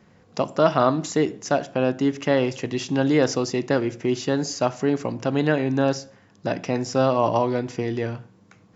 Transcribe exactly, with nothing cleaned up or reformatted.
Doctor Hum said such palliative care is traditionally associated with patients suffering from terminal illness like cancer or organ failure